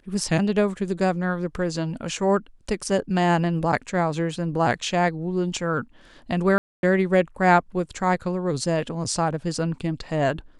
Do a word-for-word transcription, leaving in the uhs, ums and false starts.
He was handed over to the governor of the prison, a short, thick-set man in black trousers and black shag woolen shirt, and wearing a dirty red cap with tricolor rosette on the side of his unkempt head.